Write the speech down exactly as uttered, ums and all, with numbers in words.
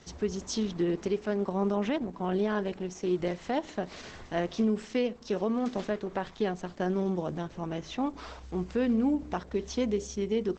Dispositif de téléphone grand danger, donc en lien avec le C I D F F, euh, qui nous fait, qui remonte en fait au parquet un certain nombre d'informations. On peut, nous, parquetiers, décider de